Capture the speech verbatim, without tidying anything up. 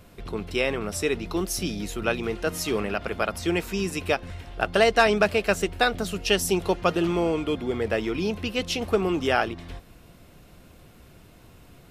Contiene una serie di consigli sull'alimentazione e la preparazione fisica. L'atleta ha in bacheca settanta successi in Coppa del Mondo, due medaglie olimpiche e cinque mondiali.